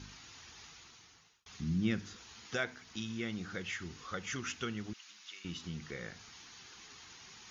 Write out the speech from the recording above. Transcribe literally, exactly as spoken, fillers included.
Нет, так и я не хочу. Хочу что-нибудь интересненькое.